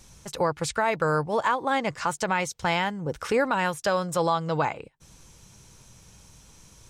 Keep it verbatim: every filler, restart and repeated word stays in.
or prescriber will outline a customized plan with clear milestones along the way.